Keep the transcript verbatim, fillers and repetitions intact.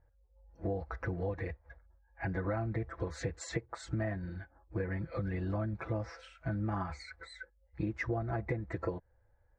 Walk toward it, and around it will sit six men wearing only loincloths and masks, each one identical.